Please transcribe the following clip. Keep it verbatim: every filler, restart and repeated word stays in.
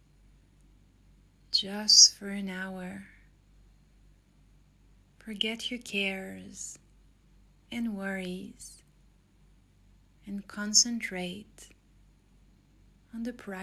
just for an hour. Forget your cares and worries and concentrate on the practice.